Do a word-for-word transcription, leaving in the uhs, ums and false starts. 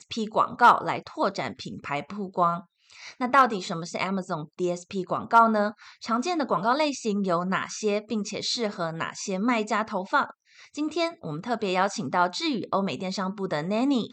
P 广告来拓展品牌曝光。那到底什么是 Amazon D S P 广告呢？常见的广告类型有哪些，并且适合哪些卖家投放？今天我们特别邀请到智宇欧美电商部的 Nanny